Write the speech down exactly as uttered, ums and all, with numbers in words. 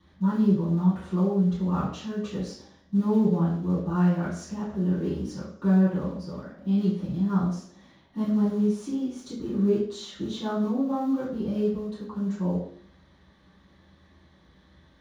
Money will not flow into our churches. No one will buy our scapularies or girdles or anything else. And when we cease to be rich, we shall no longer be able to control